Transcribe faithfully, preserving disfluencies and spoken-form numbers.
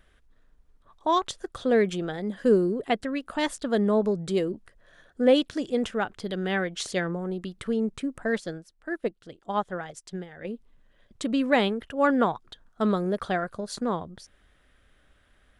Ought the clergyman who, at the request of a noble duke, lately interrupted a marriage ceremony between two persons perfectly authorized to marry, to be ranked or not among the clerical snobs?